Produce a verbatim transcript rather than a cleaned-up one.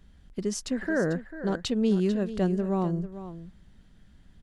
It is to her, not to me, you have done the wrong.